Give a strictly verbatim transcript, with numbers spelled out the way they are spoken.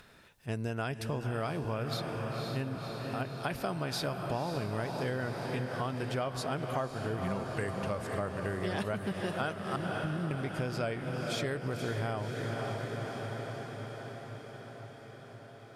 And then I told her I was, and I, I found myself bawling right there in, on the job. So I'm a carpenter, you know, big, tough carpenter. You yeah. know, right? I'm, I'm, because I shared with her how